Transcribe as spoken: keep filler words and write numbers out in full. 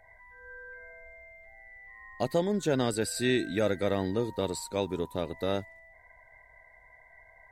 Atamın cənazəsi yarıqaranlıq, darısqal bir otaqda